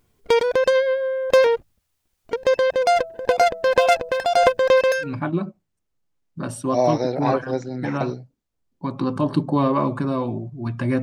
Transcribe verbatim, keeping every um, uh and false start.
المحلة. بس اه، بطلت غير الكورة عارف يعني غزل كده. المحل. كنت بطلت الكورة بقى وكده و- واتجهت